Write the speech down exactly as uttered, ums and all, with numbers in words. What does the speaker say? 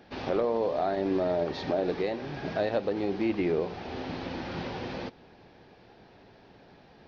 Hello, I'm uh, Ismail again. I have a new video